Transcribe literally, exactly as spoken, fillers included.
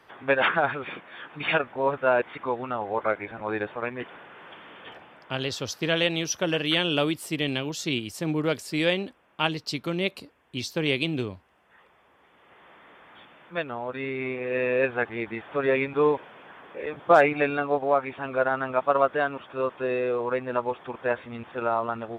Beraz, biharko eta etxiko eguna gogorrak izango direz oraindik. Ale, ostiralean Euskal Herrian lauitz ziren nagusi izenburuak zioen Ale Txikonek historia egin du. Beno, hori ez dakit, historia egin du. E, bai, lehen langokoak izan gara Nangafar batean, uste dut orain dela bost urtea zinintzela holan egu